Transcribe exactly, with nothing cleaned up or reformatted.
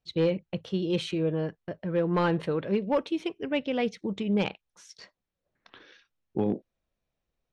to be a, a key issue and a, a real minefield. I mean, what do you think the regulator will do next? Well,